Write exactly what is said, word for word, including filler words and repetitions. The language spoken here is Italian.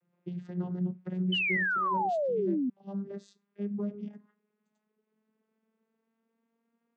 Il fenomeno prende ispirazione dallo stile homeless e bohemian.